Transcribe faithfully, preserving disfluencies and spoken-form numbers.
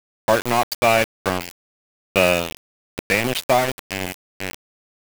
carbon oxide from the Spanish side and, and